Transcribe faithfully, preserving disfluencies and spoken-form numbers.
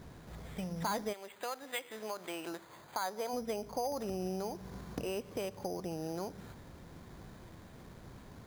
Sim. Fazemos todos esses modelos. Fazemos em courino. Esse é courino.